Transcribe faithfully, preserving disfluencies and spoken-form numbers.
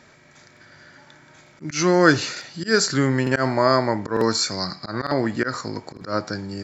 джой если у меня мама бросила она уехала куда то не